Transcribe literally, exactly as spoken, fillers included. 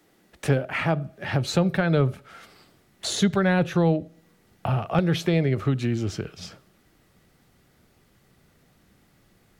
to have have some kind of supernatural uh, understanding of who Jesus is.